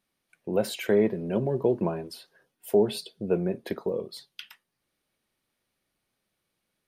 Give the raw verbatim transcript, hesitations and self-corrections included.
Less trade and no more gold mines forced the mint to close.